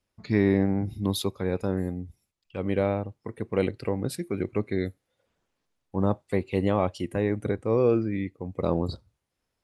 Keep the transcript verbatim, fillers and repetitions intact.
que nos tocaría también ya mirar, porque por electrodomésticos yo creo que una pequeña vaquita ahí entre todos y compramos.